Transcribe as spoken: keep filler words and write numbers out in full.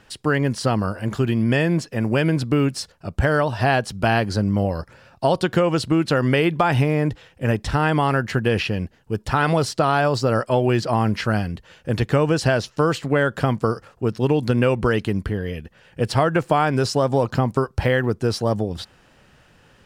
spring and summer, including men's and women's boots, apparel, hats, bags, and more. Alta-Covas boots are made by hand in a time-honored tradition with timeless styles that are always on trend. And Tecovas has first wear comfort with little to no break-in period. It's hard to find this level of comfort paired with this level of...